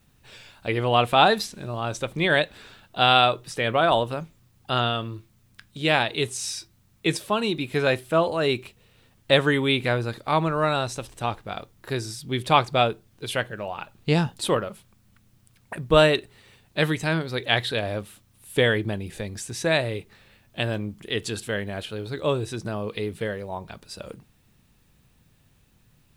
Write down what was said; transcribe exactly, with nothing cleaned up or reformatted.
I gave a lot of fives and a lot of stuff near it. Uh, stand by all of them. Um, yeah, it's it's funny because I felt like every week I was like, oh, I'm going to run out of stuff to talk about because we've talked about this record a lot. Yeah. Sort of. But every time it was like, actually, I have very many things to say. And then it just very naturally was like, oh, this is now a very long episode.